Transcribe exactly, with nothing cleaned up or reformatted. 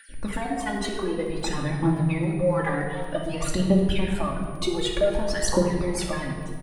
The friends then to greeted each other on the very border of the estate of Pierrefonds, to which Porthos escorted his friend.